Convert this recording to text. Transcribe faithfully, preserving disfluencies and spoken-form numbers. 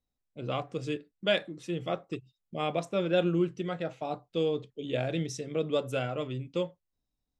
Esatto, sì. Beh, sì, infatti, ma basta vedere l'ultima che ha fatto tipo ieri, mi sembra due a zero ha vinto.